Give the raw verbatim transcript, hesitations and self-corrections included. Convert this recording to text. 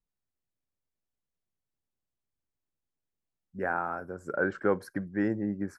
Ja, das, also ich glaube, es gibt weniges,